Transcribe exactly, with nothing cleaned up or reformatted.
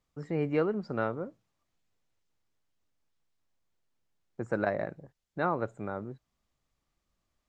Sen hediye alır mısın abi? Mesela yani. Ne alırsın abi?